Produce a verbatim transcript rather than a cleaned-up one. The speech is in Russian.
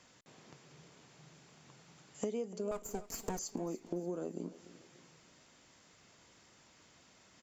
ред двадцать восьмой уровень.